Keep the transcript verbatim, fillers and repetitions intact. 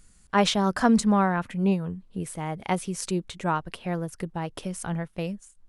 "I shall come tomorrow afternoon," he said, as he stooped to drop a careless goodbye kiss on her face.